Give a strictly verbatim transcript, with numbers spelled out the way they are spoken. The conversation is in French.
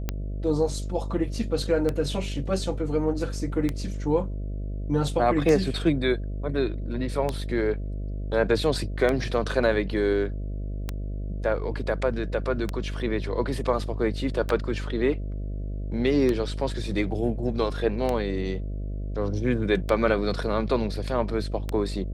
dans un sport collectif, parce que la natation, je sais pas si on peut vraiment dire que c'est collectif, tu vois. Mais un sport Bah, Après, il y a ce collectif, truc de. Moi, le- la différence que la natation, c'est que quand même, tu t'entraînes avec. euh, t'as- Ok, t'as pas de, t'as pas de coach privé, tu vois. Ok, c'est pas un sport collectif, t'as pas de coach privé, mais genre, je pense que c'est des gros groupes d'entraînement et genre, juste vous êtes pas mal à vous entraîner en même temps, donc ça fait un peu sport co aussi.